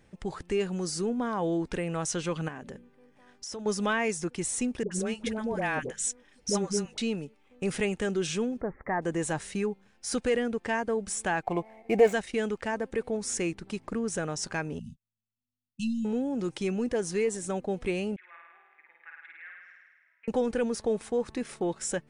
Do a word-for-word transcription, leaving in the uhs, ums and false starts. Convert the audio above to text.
por termos uma a outra em nossa jornada. Somos mais do que simplesmente namoradas. Somos um time, enfrentando juntas cada desafio, superando cada obstáculo e desafiando cada preconceito que cruza nosso caminho. Em um mundo que muitas vezes não compreende, encontramos conforto e força